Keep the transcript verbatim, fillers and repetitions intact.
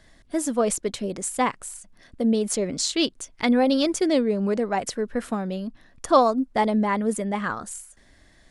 His voice betrayed his sex. The maidservant shrieked, and running into the room where the rites were performing, told that a man was in the house.